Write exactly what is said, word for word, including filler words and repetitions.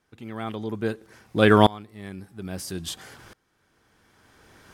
looking around a little bit later on in the message.